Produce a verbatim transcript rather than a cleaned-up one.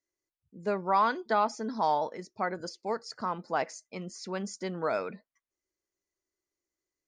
The Ron Dawson Hall is part of the sports complex in Swinstead Road.